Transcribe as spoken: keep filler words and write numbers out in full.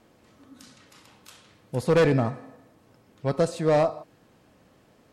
恐れるな。私は